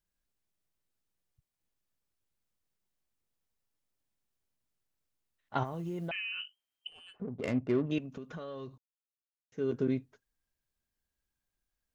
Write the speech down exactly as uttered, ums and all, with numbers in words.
Ở game đó dạng kiểu game tuổi thơ xưa tôi